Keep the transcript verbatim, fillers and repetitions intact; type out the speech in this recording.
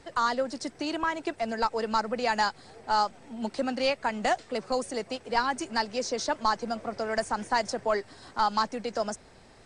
ആലോചിച്ച് തീരുമാനിക്കും എന്നുള്ള ഒരു മറുപടിയാണ് മുഖ്യമന്ത്രിയെ കണ്ട് ക്ലിഫ് ഹൗസിലെത്തി രാജി നൽകിയ ശേഷം മാധ്യമപ്രവർത്തകരോട് സംസാരിച്ചപ്പോൾ മാത്യു ടി തോമസ്